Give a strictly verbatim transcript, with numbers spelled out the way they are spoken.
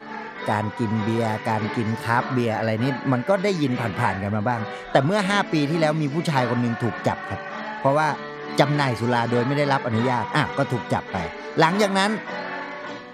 การกินเบียร์การกินคราฟต์เบียร์อะไรนี่มันก็ได้ยินผ่านๆกันมาบ้างแต่เมื่อห้าปีที่แล้วมีผู้ชายคนนึงถูกจับครับเพราะว่าจำหน่ายสุราโดยไม่ได้รับอนุญาตอ่ะก็ถูกจับไปหลังจากนั้น